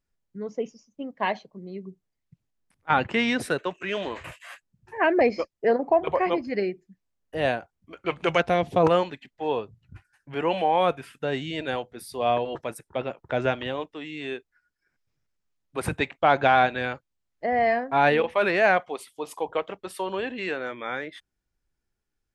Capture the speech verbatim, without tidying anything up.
Não sei se isso se encaixa comigo. Ah, que isso, é teu primo. Ah, mas eu não como meu, carne meu, direito. É, meu, meu pai tava falando que, pô, virou moda isso daí, né? O pessoal fazer casamento e você ter que pagar, né? É. Aí eu falei, é, pô, se fosse qualquer outra pessoa eu não iria, né? Mas